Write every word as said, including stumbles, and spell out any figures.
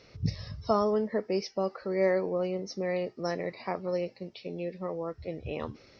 Following her baseball career, Williams married Leonard Haverly and continued her work in A M.